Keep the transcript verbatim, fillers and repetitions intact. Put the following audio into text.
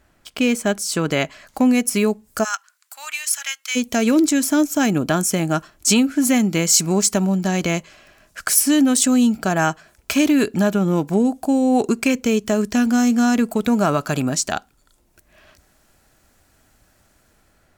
警察署で今月よっか勾留されていたよんじゅうさんさいの男性が腎不全で死亡した問題で、複数の署員から蹴るなどの暴行を受けていた疑いがあることが分かりました。